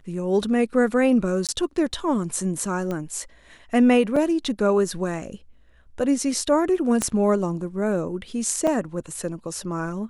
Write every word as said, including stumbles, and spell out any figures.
The old maker of rainbows took their taunts in silence, and made ready to go his way. But as he started once more along the road, he said with a cynical smile,